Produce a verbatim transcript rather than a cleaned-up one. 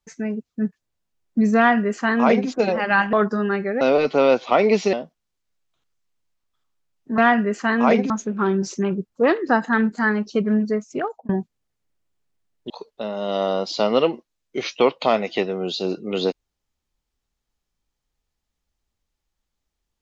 Hangisine gittin? Güzeldi. Sen de gittin Hangisi? herhalde sorduğuna göre. Evet, evet. Hangisi? Güzeldi. Sen de Hangisi? nasıl hangisine gittin? Zaten bir tane kedi müzesi yok mu? Ee, sanırım üç dört tane kedi müze, müze.